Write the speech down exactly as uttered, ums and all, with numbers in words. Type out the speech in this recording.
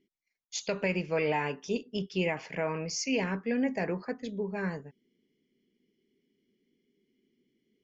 Στο περιβολάκι η κυρα-Φρόνηση άπλωνε τα ρούχα της μπουγάδας.